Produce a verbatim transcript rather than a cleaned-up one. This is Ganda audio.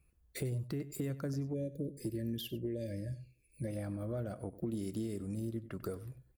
Ente eyakazibwako erya nnusu bulaaya nga y'amabala okuli eryeru n'eriddugavu